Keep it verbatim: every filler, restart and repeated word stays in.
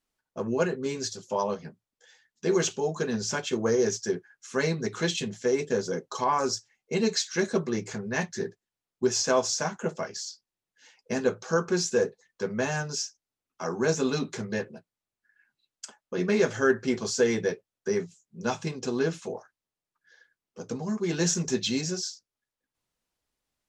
of what it means to follow him. They were spoken in such a way as to frame the Christian faith as a cause inextricably connected with self-sacrifice and a purpose that demands a resolute commitment. Well, you may have heard people say that they've nothing to live for. But the more we listen to Jesus,